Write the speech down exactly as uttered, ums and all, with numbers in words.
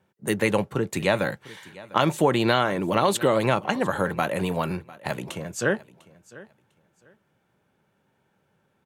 They, they don't put it together. I'm forty-nine. When I was growing up, I never heard about anyone having cancer.